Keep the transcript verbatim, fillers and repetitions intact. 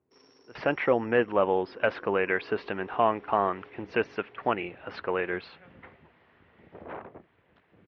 The Central Mid-Levels escalator system in Hong Kong consists of twenty escalators.